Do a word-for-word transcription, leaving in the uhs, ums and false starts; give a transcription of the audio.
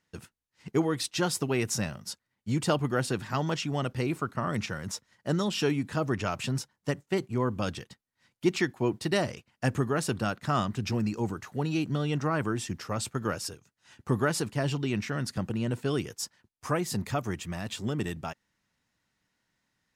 It works just the way it sounds. You tell Progressive how much you want to pay for car insurance, and they'll show you coverage options that fit your budget. Get your quote today at Progressive dot com to join the over twenty-eight million drivers who trust Progressive. Progressive Casualty Insurance Company and Affiliates. Price and coverage match limited by...